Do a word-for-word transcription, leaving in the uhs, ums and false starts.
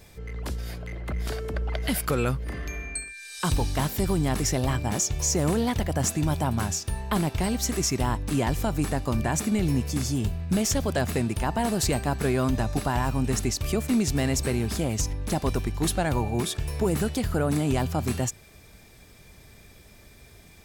Εύκολο. Από κάθε γωνιά της Ελλάδας, σε όλα τα καταστήματά μας. Ανακάλυψε τη σειρά η ΑΒ κοντά στην ελληνική γη. Μέσα από τα αυθεντικά παραδοσιακά προϊόντα που παράγονται στις πιο φημισμένες περιοχές και από τοπικούς παραγωγούς που εδώ και χρόνια η ΑΒ